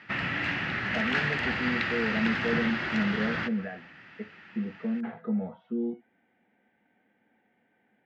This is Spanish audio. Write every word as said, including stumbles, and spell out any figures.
También desde su inicio era muy joven nombró al general Silicon como su